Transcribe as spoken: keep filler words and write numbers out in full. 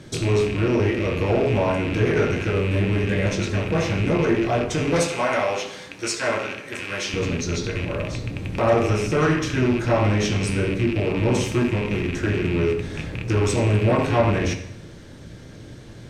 This was really a gold mine of data that could have enabled you to answer this kind of question. Nobody, I, to the best of my knowledge, this kind of information doesn't exist anywhere else. Out of the thirty-two combinations that people were most frequently treated with, there was only one combination